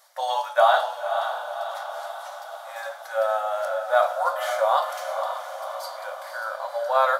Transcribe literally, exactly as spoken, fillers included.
below the dial. And uh, that workshop, let's get up here on the ladder.